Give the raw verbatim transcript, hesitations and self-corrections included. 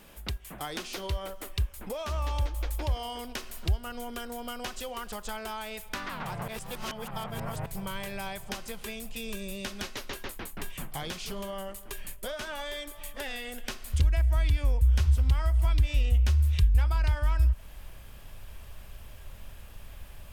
Are you sure? Whoa, whoa. Woman, woman, woman, what you want out of life? At best, the man with having lost my life. What you thinking? Are you sure? Hey, hey. Today for you, tomorrow for me. No matter run.